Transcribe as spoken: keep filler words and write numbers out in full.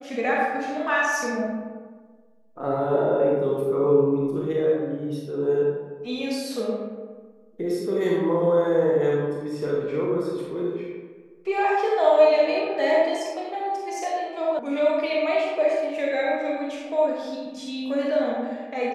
gráficos no máximo. Ah, então ficava muito realista, né? Isso. Esse teu irmão é, é muito viciado em jogo, essas coisas? Pior que não, ele é meio nerd, assim, mas não é muito viciado em jogo. O jogo que ele mais gosta de jogar é um jogo de, corri de corrida, não. É